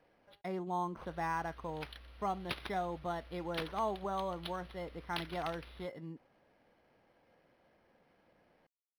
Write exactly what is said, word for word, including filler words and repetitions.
a long sabbatical from the show, but it was all well and worth it to kind of get our shit in